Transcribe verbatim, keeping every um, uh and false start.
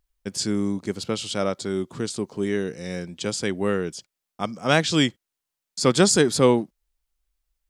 to give a special shout out to Crystal Clear and Just Say Words. I'm I'm actually so just say so